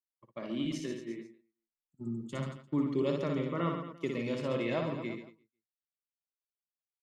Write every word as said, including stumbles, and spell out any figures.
países, de muchas culturas también para que tenga esa variedad, porque